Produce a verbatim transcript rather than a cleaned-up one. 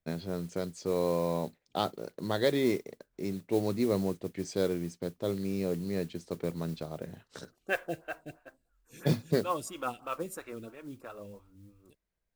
Nel sen senso ah, uhm, magari il tuo motivo è molto più serio rispetto al mio, il mio è giusto per mangiare. No, sì, ma ma pensa che una mia amica l'ho mhmm